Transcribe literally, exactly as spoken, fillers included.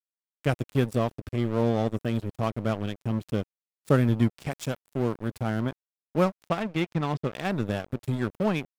got the kids off the payroll, all the things we talk about when it comes to starting to do catch-up for retirement. Well, five gig can also add to that. But to your point,